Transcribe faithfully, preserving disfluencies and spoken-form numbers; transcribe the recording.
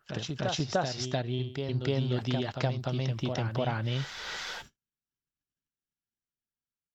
La città, la città si sta riempiendo, riempiendo di accampamenti temporanei,